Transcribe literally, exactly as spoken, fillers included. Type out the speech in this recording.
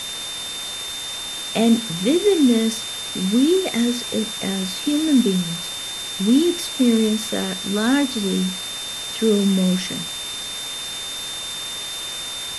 And vividness, we as, as human beings, we experience that largely through emotion.